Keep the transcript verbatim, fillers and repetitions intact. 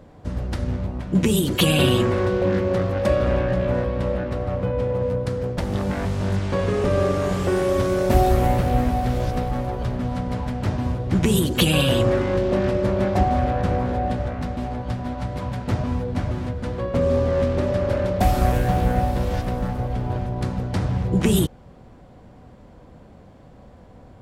B game. B game. B